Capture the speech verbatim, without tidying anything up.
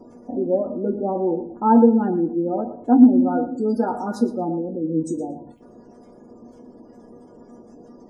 ဒီတော့လောက်သွားဖို့အားလုံးကနေပြီးတော့တတ်နိုင်တော့ကြိုးစားအားထုတ်သွားမယ်လို့ယုံကြည်ပါတယ်